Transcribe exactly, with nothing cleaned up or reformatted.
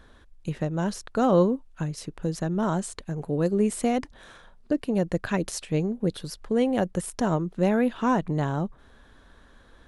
If I must go, I suppose I must, Uncle Wiggily said, looking at the kite string, which was pulling at the stump very hard now.